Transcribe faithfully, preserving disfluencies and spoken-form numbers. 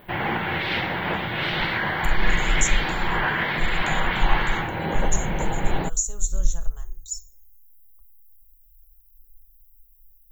Els seus dos germans.